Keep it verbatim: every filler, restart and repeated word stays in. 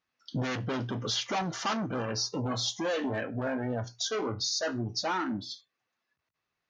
They built up a strong fan base in Australia where they have toured several times.